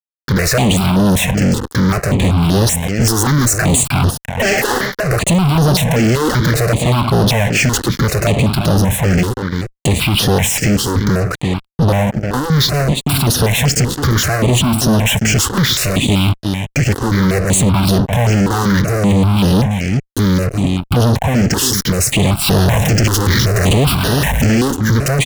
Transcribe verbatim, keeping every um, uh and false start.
Bezemilność, materialność, Zuzanna Skalska. Chciałem nawiązać do takiego książki prototyping two thousand forty, The Future Sphinx Blog, bo myślę, że w swojej książce poruszają różne scenariusze przyszłości i tak jak mówię, są bardzo pożądane i porządkują te wszystkie aspiracje tych różnych zagadnień i gotowość